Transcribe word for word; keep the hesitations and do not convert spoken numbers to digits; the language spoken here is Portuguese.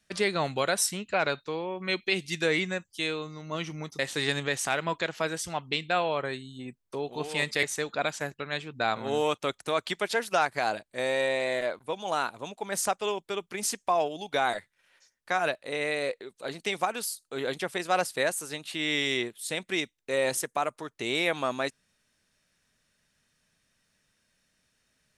Diegão, bora sim, cara. Eu tô meio perdido aí, né? Porque eu não manjo muito festa de aniversário, mas eu quero fazer assim uma bem da hora. E tô Ô, confiante aí ser o cara certo pra me ajudar, mano. ô, tô, tô aqui pra te ajudar, cara. É, vamos lá, vamos começar pelo, pelo principal, o lugar. Cara, é, eu- a gente tem vários, a gente já fez várias festas, a gente sempre é, separa por tema, mas